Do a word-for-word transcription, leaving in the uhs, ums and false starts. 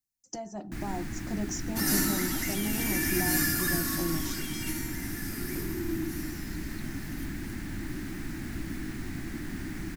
Desert birds could explain to him the meaning of love without ownership.